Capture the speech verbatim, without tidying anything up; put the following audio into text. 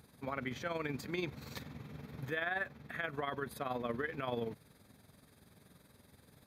want to be shown. And to me, that had Robert Saleh written all over.